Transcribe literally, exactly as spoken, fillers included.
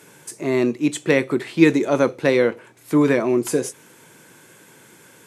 and each player could hear the other player through their own system.